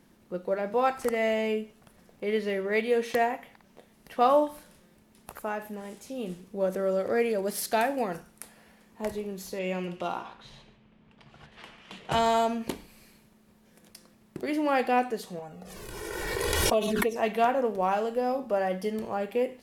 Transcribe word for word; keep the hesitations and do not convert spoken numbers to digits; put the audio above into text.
Look what I bought today. It is a Radio Shack twelve five nineteen Weather Alert Radio with Skywarn, as you can see on the box. Um, the reason why I got this one was because I got it a while ago, but I didn't like it,